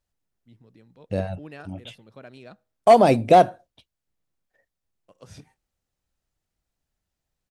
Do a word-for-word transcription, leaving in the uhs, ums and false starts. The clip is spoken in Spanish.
mismo tiempo. Yeah, Una much. era su mejor amiga. Oh my God. O sea,